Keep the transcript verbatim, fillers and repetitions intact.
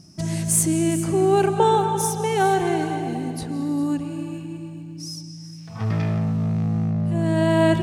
Sikurmans miare turis